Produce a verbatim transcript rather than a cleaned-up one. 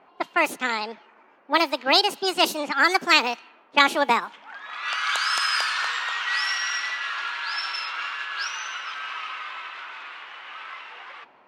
the first time, one of the greatest musicians on the planet, Joshua Bell.